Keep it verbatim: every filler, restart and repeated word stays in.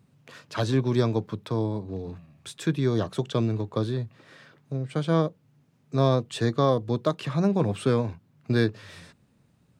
자질구리한 것부터 뭐 스튜디오 약속 잡는 것까지 어, 샤샤나 제가 뭐 딱히 하는 건 없어요. 근데